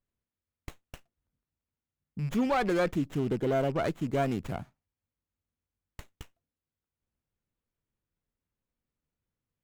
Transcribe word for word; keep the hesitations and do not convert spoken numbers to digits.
Juma'a da za ta yi kyau daga Laraba ake gane ta.